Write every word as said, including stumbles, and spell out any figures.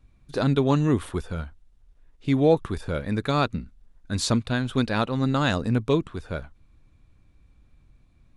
under one roof with her. He walked with her in the garden, and sometimes went out on the Nile in a boat with her.